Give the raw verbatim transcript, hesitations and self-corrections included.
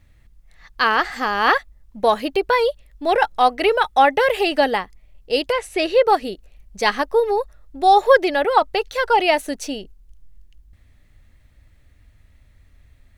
ଆଃ! ବହିଟି ପାଇଁ ମୋର ଅଗ୍ରିମ ଅର୍ଡର ହେଇଗଲା! ଏଇଟା ସେହି ବହି ଯାହାକୁ ମୁଁ ବହୁ ଦିନରୁ ଅପେକ୍ଷା କରିଆସୁଛି।